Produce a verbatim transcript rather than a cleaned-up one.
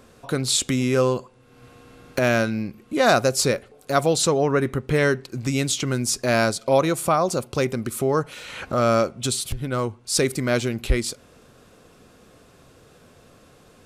glockenspiel, and yeah, that's it. I've also already prepared the instruments as audio files. I've played them before, uh, just, you know, safety measure in case